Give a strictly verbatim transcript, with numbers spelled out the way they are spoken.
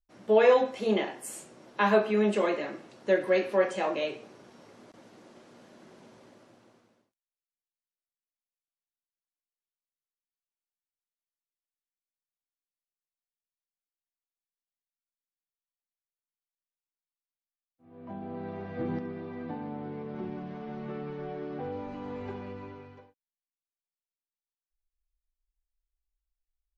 Boiled peanuts. I hope you enjoy them. They're great for a tailgate.